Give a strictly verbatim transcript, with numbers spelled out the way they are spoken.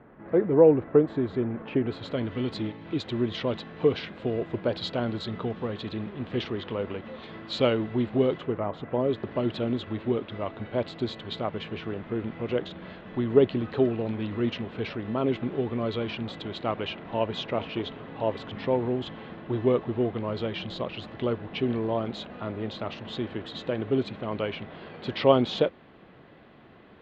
I think the role of Princes in Tudor sustainability is to really try to push for, for better standards incorporated in, in fisheries globally. So we've worked with our suppliers, the boat owners, we've worked with our competitors to establish fishery improvement projects. We regularly call on the regional fishery management organisations to establish harvest strategies, harvest control rules. We work with organisations such as the Global Tuna Alliance and the International Seafood Sustainability Foundation to try and set